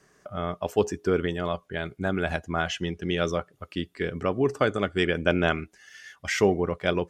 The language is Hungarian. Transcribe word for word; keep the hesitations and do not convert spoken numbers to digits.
a foci törvény alapján nem lehet más, mint mi azok, akik bravúrt hajtanak végre, de nem a sógorok ellop,